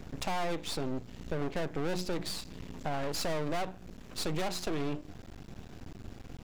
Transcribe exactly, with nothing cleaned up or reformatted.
types and different characteristics. Uh, so that suggests to me